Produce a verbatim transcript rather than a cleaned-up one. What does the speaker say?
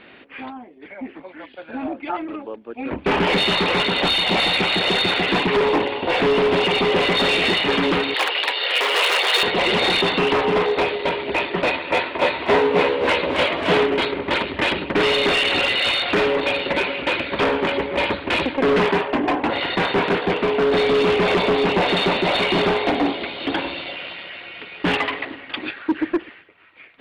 Sai! Non chiamo!